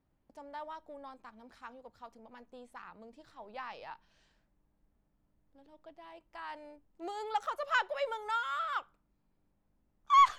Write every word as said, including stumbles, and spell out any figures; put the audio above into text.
จำได้ว่ากูนอนตักน้ำค้างอยู่กับเขาถึงประมาณตีสามมึงที่เขาใหญ่อะแล้วเราก็ได้กันมึงแล้วเขาจะพากูไปเมืองนอก